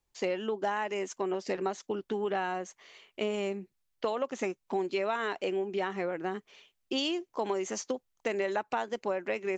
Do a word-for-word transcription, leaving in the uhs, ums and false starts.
conocer lugares, conocer más culturas, eh, todo lo que se conlleva en un viaje, ¿verdad? Y como dices tú, tener la paz de poder regresar